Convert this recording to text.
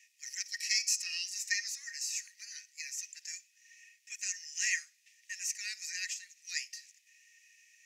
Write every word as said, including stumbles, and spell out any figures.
would replicate styles of famous artists. Sure, why not? You know, something to do. Put that on a layer, and the sky was actually white.